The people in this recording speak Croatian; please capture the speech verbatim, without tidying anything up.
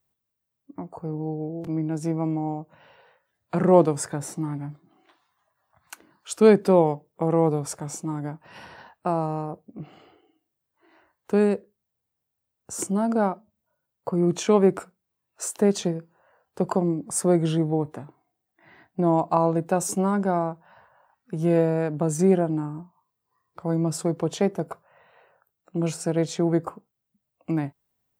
koju mi nazivamo rodovska snaga. Što je to rodovska snaga? A, to je snaga koju čovjek steče tokom svojeg života. No, ali ta snaga je bazirana, kao ima svoj početak, može se reći uvijek ne.